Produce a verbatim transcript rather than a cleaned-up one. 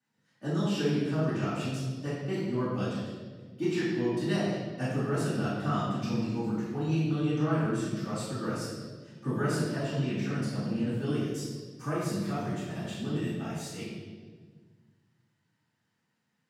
And they'll show you coverage options that fit your budget. Get your quote today at Progressive dot com to join the over twenty-eight million drivers who trust Progressive. Progressive Casualty Insurance Company and Affiliates. Price and coverage match limited by state.